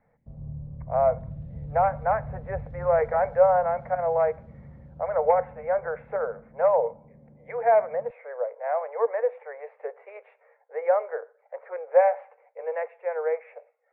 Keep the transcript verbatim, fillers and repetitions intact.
Uh, not not to just be like, I'm done, I'm kind of like, I'm going to watch the younger serve. No, you have a ministry right now, and your ministry is to teach the younger and to invest in the next generation.